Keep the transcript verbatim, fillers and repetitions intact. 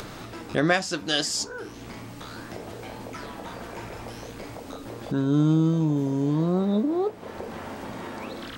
Your massiveness. Mm-hmm.